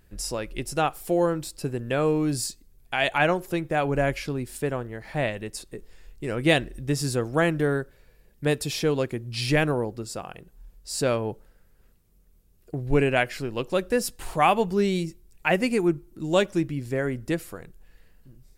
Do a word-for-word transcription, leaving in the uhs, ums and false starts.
It's like, it's not formed to the nose. I, I don't think that would actually fit on your head. It's, it, you know, again, this is a render meant to show like a general design. So would it actually look like this? Probably. I think it would likely be very different.